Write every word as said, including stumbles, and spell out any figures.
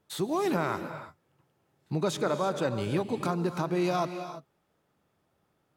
すごいな。昔からばあちゃんによく噛んで食べや